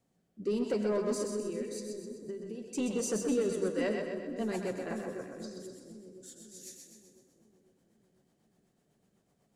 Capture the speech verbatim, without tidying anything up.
The integral disappears, the dt disappears with it, then I get f of x.